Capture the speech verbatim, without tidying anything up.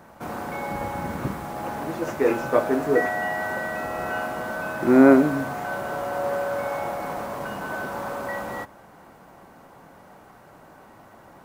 You just getting stuck into it. Mm.